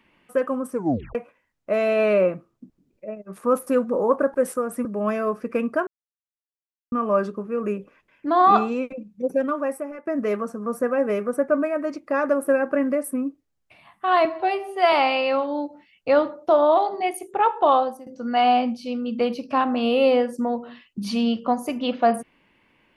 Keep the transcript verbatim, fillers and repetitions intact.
É como se é, é, fosse outra pessoa assim bom. Eu fiquei encanológico, viu, Li? No, E você não vai se arrepender, você, você vai ver. Você também é dedicada, você vai aprender sim. ai, pois é, eu eu tô nesse propósito, né, de me dedicar mesmo, de conseguir fazer